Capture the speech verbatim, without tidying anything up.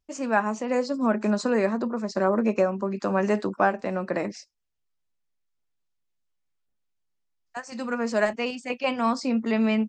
Si vas a hacer eso, mejor que no se lo digas a tu profesora porque queda un poquito mal de tu parte, ¿no crees? O sea, si tu profesora te dice que no, simplemente